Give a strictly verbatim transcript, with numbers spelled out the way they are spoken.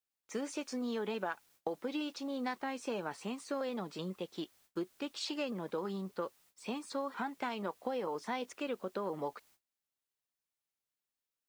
通説によれば、オプリーチニーナ体制は戦争への人的、物的資源の動員と戦争反対の声を抑えつけることを目